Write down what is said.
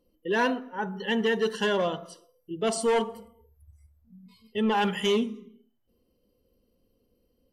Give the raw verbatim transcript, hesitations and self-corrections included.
الآن عندي عدة خيارات. الباسورد إما أمحيه